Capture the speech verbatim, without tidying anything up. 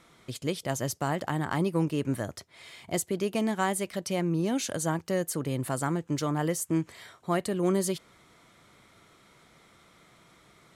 dass es bald eine Einigung geben wird. S P D-Generalsekretär Miersch sagte zu den versammelten Journalisten, heute lohne sich